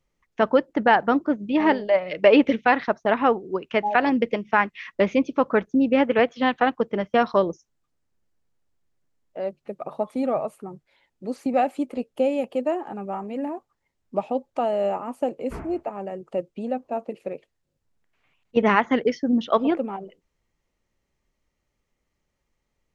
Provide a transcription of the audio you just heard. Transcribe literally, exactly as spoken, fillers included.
فكنت ب- بنقذ بيها اه. ال- بقية الفرخة بصراحة، وكانت اه. فعلا بتنفعني. بس انتي فكرتيني بيها دلوقتي عشان أنا فعلا كنت ناسيها خالص. آه، بتبقى خطيرة أصلا. بصي بقى، في تركاية كده أنا بعملها. بحط آه، عسل أسود على التتبيلة بتاعة الفراخ. ايه ده؟ عسل اسود مش ابيض؟ بحط مع